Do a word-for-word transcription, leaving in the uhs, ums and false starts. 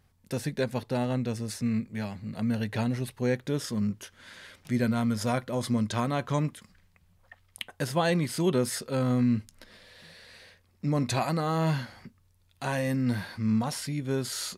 Das liegt einfach daran, dass es ein, ja, ein amerikanisches Projekt ist und wie der Name sagt, aus Montana kommt. Es war eigentlich so, dass ähm, Montana ein massives